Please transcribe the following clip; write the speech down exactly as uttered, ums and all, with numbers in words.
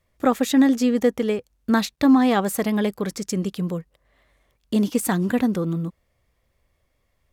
Professional ജീവിതത്തിലെ നഷ്ടമായ അവസരങ്ങളെക്കുറിച്ച് ചിന്തിക്കുമ്പോൾ എനിക്ക് സങ്കടം തോന്നുന്നു.